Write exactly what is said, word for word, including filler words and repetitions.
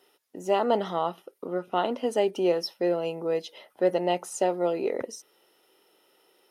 Zamenhof refined his ideas for the language for the next several years.